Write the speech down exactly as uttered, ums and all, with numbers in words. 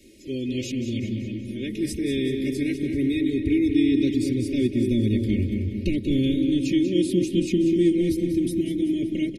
O našem Zoranu. Rekli ste, kad se nešto promijeni u prirodi, da će se nastaviti izdavanje karata. Tako je, znači, osim što ćemo mi vlastitim snagama pratiti